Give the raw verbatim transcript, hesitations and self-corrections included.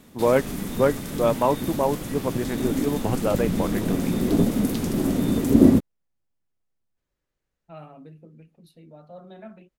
Word word mouth to mouth जो publicity होती है वो बहुत ज़्यादा इंपॉर्टेंट होती है। हाँ बिल्कुल बिल्कुल सही बात है। और मैं ना बिल्कुल